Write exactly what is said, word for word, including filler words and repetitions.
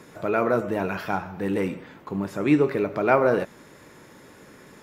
palabras de alajá, de ley, como es sabido que la palabra de